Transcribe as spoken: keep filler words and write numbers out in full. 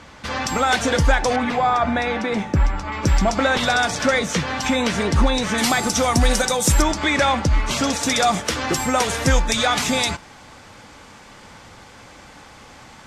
Blind to the fact of who you are, maybe. My bloodline's crazy. Kings and queens and Michael Jordan rings. I go stupido. Sucio. The flow's filthy. Y'all can't.